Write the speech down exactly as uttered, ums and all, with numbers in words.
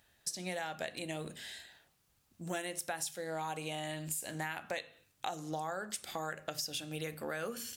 posting it up at, you know, when it's best for your audience and that. But a large part of social media growth